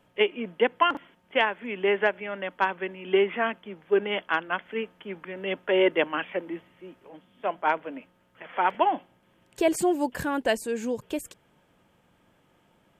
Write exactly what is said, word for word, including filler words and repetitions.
Et ils dépensent. Tu as vu, les avions n'est pas venus. Les gens qui venaient en Afrique, qui venaient payer des marchandises ici, on ne sont pas venus. C'est pas bon. Quelles sont vos craintes à ce jour? Qu'est-ce qui...